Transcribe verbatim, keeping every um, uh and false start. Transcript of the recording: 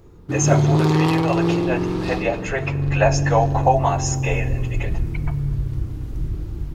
Deshalb wurde für jüngere Kinder die Pediatric Glasgow Coma Scale entwickelt.